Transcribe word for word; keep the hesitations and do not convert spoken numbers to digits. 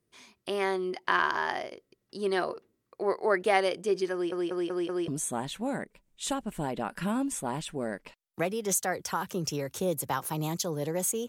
and, uh, you know, or, or get it digitally. Slash work. Shopify.com slash work. Ready to start talking to your kids about financial literacy?